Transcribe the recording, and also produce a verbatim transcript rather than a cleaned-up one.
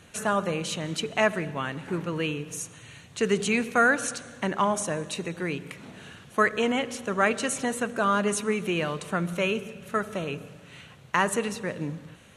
salvation to everyone who believes, to the Jew first and also to the Greek. For in it the righteousness of God is revealed from faith for faith, as it is written,